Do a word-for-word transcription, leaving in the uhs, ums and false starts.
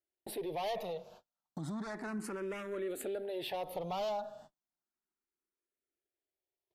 से रिवायत है, हुजूर अकरम सल्लल्लाहु अलैहि वसल्लम ने इरशाद फरमाया,